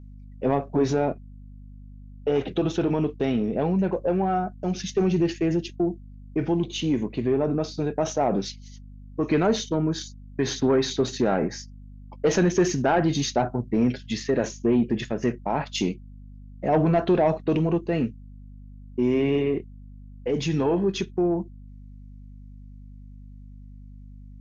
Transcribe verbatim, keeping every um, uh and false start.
é uma coisa é, que todo ser humano tem. É um, nego- é, uma, é um sistema de defesa, tipo, evolutivo, que veio lá dos nossos antepassados. Porque nós somos pessoas sociais. Essa necessidade de estar por dentro, de ser aceito, de fazer parte, é algo natural que todo mundo tem. E é de novo, tipo,